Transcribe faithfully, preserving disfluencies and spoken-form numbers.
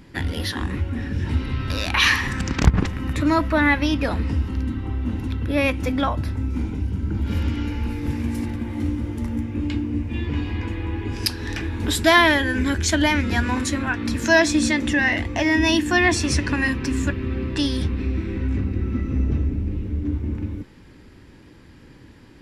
liksom yeah. Tumma upp på den här videon. Jag är jätteglad. Så där är den högsta leveln jag någonsin varit. I förra season tror jag, eller nej, i förra season kom jag upp till fyrtio